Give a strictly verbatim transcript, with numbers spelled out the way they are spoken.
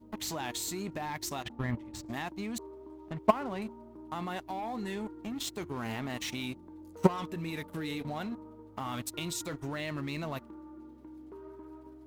slash C backslash Graham Chase Matthews. And finally, on my all-new Instagram, as she prompted me to create one, um, it's Instagram Ramina, like